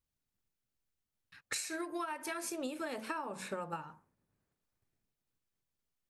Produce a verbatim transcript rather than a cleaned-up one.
吃过啊，江西米粉也太好吃了吧！